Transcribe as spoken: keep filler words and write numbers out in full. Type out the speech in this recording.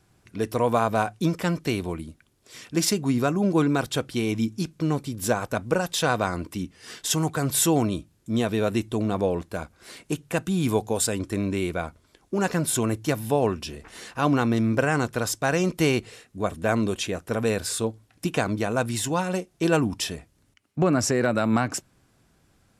Le trovava incantevoli. Le seguiva lungo il marciapiedi, ipnotizzata, braccia avanti. «Sono canzoni», mi aveva detto una volta, e capivo cosa intendeva. Una canzone ti avvolge, ha una membrana trasparente e, guardandoci attraverso, ti cambia la visuale e la luce. Buonasera da Max